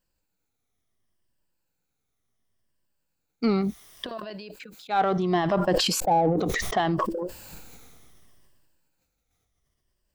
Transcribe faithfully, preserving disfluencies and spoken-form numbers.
Mm, tu lo vedi più chiaro di me, vabbè, ci sta, ho avuto più tempo.